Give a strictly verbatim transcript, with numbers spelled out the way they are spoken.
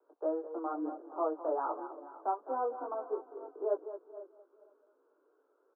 som man tar sig an. Framförallt när man är